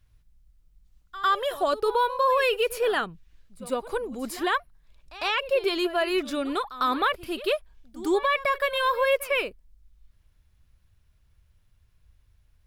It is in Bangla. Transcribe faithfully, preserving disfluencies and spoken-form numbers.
আমি হতভম্ব হয়ে গেছিলাম যখন বুঝলাম একই ডেলিভারির জন্য আমার থেকে দুবার টাকা নেওয়া হয়েছে!